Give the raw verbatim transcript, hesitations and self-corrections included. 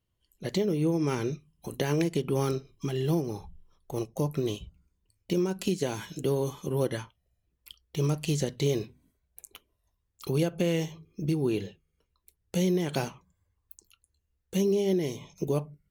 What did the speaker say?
Latin oyoo man odange ki dwon malongo kun kok ni tye ma kica do rwoda, tye ma kica tin, wiya pe bï wil, pe ineka, pe ingeo ni gwok